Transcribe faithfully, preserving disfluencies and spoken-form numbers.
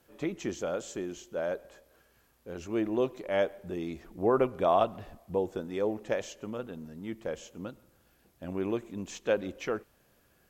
teaches us is that as we look at the Word of God, both in the Old Testament and the New Testament, and we look and study church,